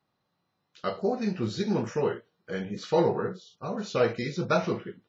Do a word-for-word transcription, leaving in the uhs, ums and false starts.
According to Sigmund Freud and his followers, our psyche is a battlefield.